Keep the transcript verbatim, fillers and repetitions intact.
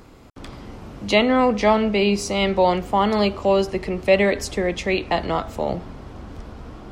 General John B. Sanborn finally caused the Confederates to retreat at nightfall.